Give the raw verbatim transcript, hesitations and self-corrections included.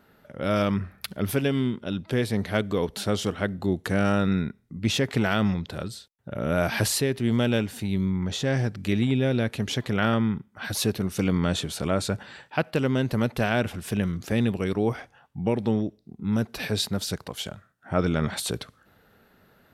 الفيلم البيسنج حقه أو التسلسل حقه كان بشكل عام ممتاز. حسيت بملل في مشاهد قليلة، لكن بشكل عام حسيت إن الفيلم ماشي بسلاسة. حتى لما أنت ما أنت عارف الفيلم فين يبغى يروح برضو ما تحس نفسك طفشان. هذا اللي أنا حسيته.